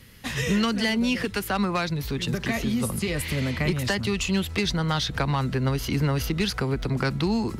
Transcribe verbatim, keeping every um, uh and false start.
Но для них это самый важный сочинский сезон. Естественно, конечно. И, кстати, очень успешно наши команды из Новосибирска в этом году